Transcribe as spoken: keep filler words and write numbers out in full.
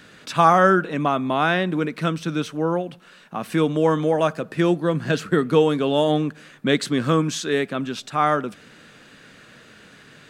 tired in my mind when it comes to this world. I feel more and more like a pilgrim as we're going along. Makes me homesick. I'm just tired of